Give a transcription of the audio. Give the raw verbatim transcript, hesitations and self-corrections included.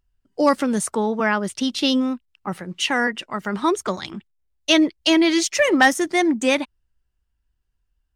or from the school where I was teaching, or from church, or from homeschooling. And, and it is true, most of them did